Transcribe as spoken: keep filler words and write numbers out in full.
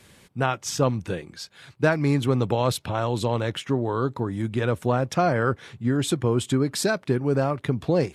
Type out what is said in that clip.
not some things. That means when the boss piles on extra work or you get a flat tire, you're supposed to accept it without complaint.